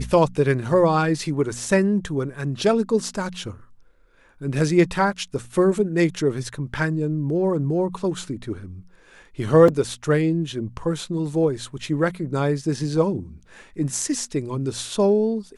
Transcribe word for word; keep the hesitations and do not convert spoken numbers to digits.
He thought that in her eyes he would ascend to an angelical stature, and as he attached the fervent nature of his companion more and more closely to him, he heard the strange, impersonal voice which he recognized as his own, insisting on the soul's